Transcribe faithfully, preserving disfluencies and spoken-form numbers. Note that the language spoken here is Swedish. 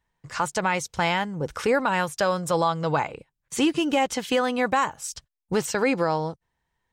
Customized plan with clear milestones along the way, so you can get to feeling your best. With Cerebral,